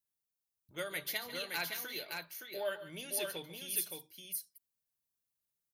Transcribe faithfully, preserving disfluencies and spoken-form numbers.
Vermicelli a trio, or musical musical piece